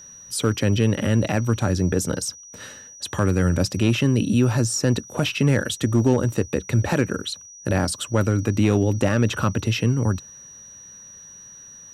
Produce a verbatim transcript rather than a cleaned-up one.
search engine and advertising business. As part of their investigation, the E U has sent questionnaires to Google and Fitbit competitors. It asks whether the deal will damage competition or